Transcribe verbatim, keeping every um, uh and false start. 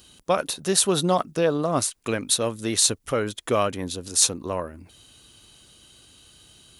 But this was not their last glimpse of the supposed guardians of the Saint Laurent.